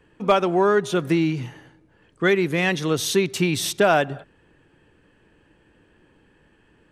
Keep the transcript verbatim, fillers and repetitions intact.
By the words of the great evangelist C T Studd,